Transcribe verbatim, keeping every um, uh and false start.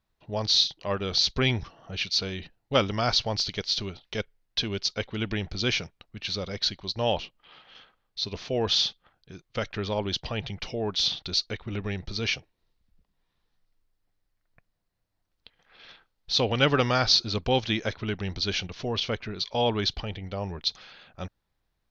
wants, or the spring, I should say, well, the mass wants to get to it, get to its equilibrium position, which is at x equals naught. So the force vector is always pointing towards this equilibrium position. So whenever the mass is above the equilibrium position, the force vector is always pointing downwards. And